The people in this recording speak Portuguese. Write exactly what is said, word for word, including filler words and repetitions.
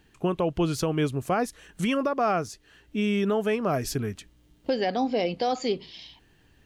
quanto a oposição mesmo faz, vinham da base. E não vem mais, Cileide. Pois é, não vem. Então, assim,